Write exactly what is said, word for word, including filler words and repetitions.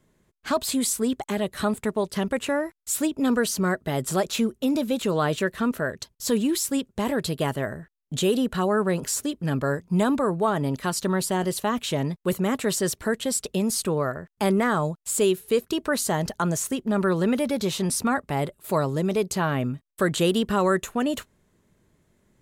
Helps you sleep at a comfortable temperature? Sleep Number Smart Beds let you individualize your comfort so you sleep better together. J D Power ranks Sleep Number number one in customer satisfaction with mattresses purchased in-store. And now, save fifty percent on the Sleep Number Limited Edition Smart Bed for a limited time. For J D Power twenty twenty